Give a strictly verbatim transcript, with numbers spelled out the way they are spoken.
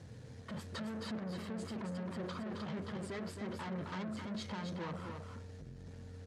Das Tor zu den Befestigungen zertrümmerte Hitler selbst mit einem einzigen Steinwurf.